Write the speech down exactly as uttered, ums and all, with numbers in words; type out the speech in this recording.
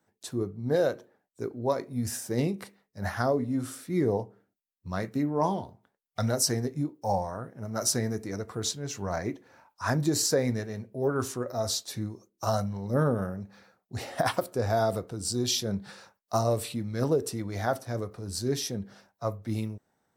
to admit that what you think and how you feel might be wrong. I'm not saying that you are, and I'm not saying that the other person is right. I'm just saying that in order for us to unlearn, we have to have a position of humility. We have to have a position of being